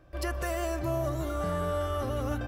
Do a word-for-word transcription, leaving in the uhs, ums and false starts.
जते वो